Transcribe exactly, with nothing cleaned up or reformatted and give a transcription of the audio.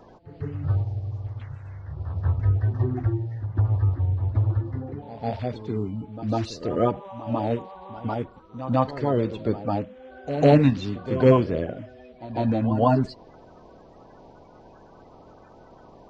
I have to muster up my, my, not courage, but my energy to go there. And then once